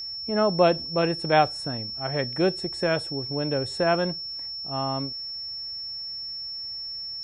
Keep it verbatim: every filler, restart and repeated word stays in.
You know, but, but it's about the same. I've had good success with Windows seven. Um,